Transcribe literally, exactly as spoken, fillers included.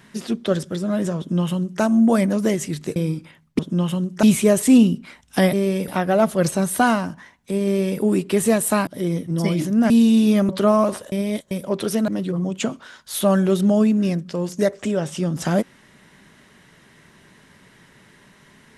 instructores personalizados no son tan buenos de decirte, eh, pues, no son tan, dice así, eh, haga la fuerza asá, eh, ubíquese asá, eh, no Sí. dicen nada. Y en otros, eh, eh, otro escenario que me ayuda mucho son los movimientos de activación, ¿sabes?